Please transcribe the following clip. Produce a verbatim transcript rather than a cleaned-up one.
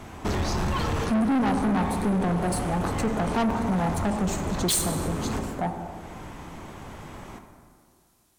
Тэнгэрийн олон нотдын дундаас монголчууд долоон бүхний онцгойлон шүтэж ирсэн удамшлалтай.